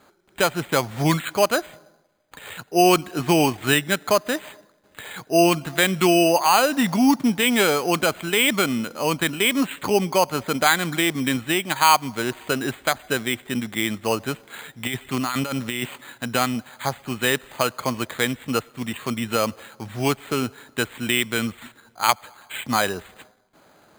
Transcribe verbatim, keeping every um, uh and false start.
das ist der Wunsch Gottes und so segnet Gott dich. Und wenn du all die guten Dinge und das Leben und den Lebensstrom Gottes in deinem Leben, den Segen haben willst, dann ist das der Weg, den du gehen solltest. Gehst du einen anderen Weg, dann hast du selbst halt Konsequenzen, dass du dich von dieser Wurzel des Lebens abschneidest.